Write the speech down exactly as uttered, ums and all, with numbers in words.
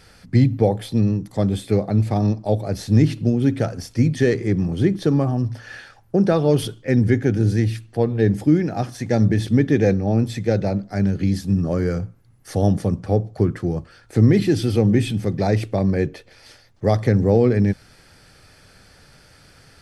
Beatboxen konntest du anfangen, auch als Nichtmusiker, als D J eben Musik zu machen. Und daraus entwickelte sich von den frühen achtzigern bis Mitte der neunziger dann eine riesen neue Form von Popkultur. Für mich ist es so ein bisschen vergleichbar mit Rock'n'Roll in den